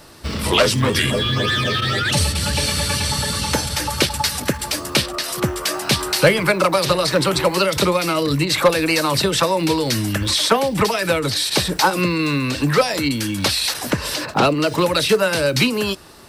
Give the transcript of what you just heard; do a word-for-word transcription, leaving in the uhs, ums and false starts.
Flash Melody. Seguim fent repàs de les cançons que podràs trobar en el Disco Alegria en el seu segon volum. Soul Providers amb Rise, amb la col·laboració de Vini